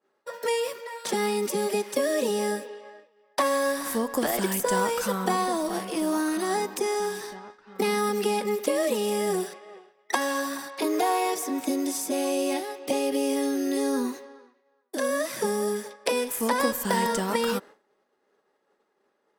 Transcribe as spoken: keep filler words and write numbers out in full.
Trying to get through to you, uh, Vocalfy dot com. But it's always about what you wanna do. Now I'm getting through to you, uh, and I have something to say, yeah, baby, who knew? Ooh, it's Vocalfy dot com.